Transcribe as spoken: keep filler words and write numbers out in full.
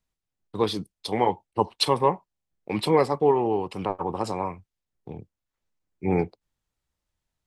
그것이 정말 겹쳐서 엄청난 사고로 된다고도 하잖아. 응, 응.